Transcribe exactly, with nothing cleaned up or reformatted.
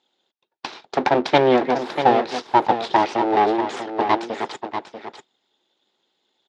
to continue his search for the treasure memories that he had